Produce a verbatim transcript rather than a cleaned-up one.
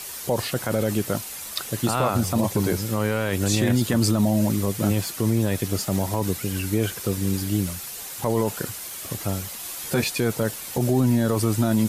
Porsche Carrera G T. Taki A, sławny samochód jest. Ojej, no z silnikiem nie, z Le Mans i w ogóle. Nie wspominaj tego samochodu, przecież wiesz, kto w nim zginął. Paul Walker. To tak. Jesteście tak ogólnie rozeznani